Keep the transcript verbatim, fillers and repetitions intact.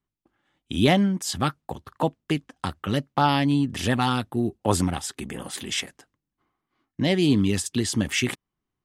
Jen cvakot kopyt a klepání dřeváků o zmrazky bylo slyšet. Nevím, jestli jsme všichni